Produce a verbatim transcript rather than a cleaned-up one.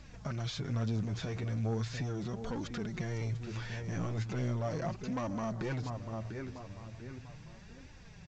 And I, should, and I just been taking a more serious approach to the game and understand like I, my, my ability. My, my ability.